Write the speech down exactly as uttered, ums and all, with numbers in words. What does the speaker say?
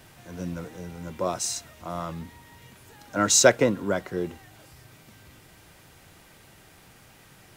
and then the, and then the bus. Um, and our second record